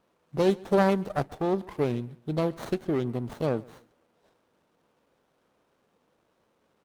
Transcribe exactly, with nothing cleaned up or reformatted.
They climbed a tall crane without securing themselves.